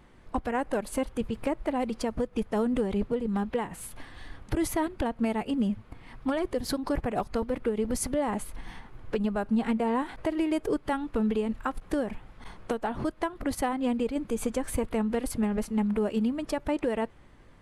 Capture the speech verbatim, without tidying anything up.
Operator sertifikat telah dicabut di tahun dua ribu lima belas. Perusahaan plat merah ini mulai tersungkur pada Oktober dua ribu sebelas. Penyebabnya adalah terlilit utang pembelian Aftur. Total hutang perusahaan yang dirintis sejak September seribu sembilan ratus enam puluh dua ini mencapai dua ratus